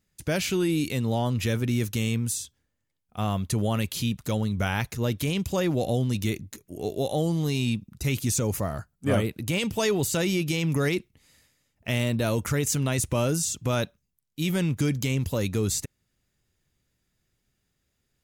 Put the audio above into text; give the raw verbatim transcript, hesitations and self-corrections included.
especially in longevity of games, um, to want to keep going back. Like, gameplay will only get will only take you so far, yeah. right? Gameplay will sell you a game great, and uh, it'll create some nice buzz, but even good gameplay goes.